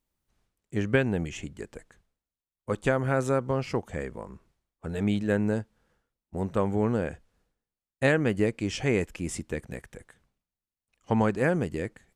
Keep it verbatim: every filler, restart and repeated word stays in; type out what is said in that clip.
És bennem is higgyetek. Atyám házában sok hely van. Ha nem így lenne, mondtam volna-e? Elmegyek, és helyet készítek nektek. Ha majd elmegyek,